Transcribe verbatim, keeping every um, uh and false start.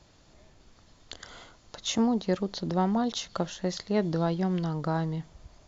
почему дерутся два мальчика в шесть лет вдвоем ногами